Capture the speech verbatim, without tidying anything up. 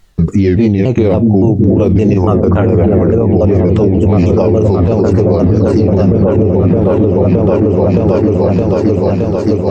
ये भी नहीं है कि आपको पूरा दिन वहाँ पे खड़े रहना पड़ेगा। तो उसके बाद